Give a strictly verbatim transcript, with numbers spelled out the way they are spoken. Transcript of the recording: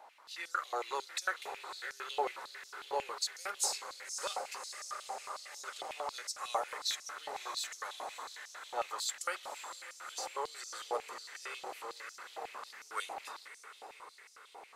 Here are low tech, very low, low expense, but all the components are extremely strong. Now the strength, I suppose, is what they're paying for in weight.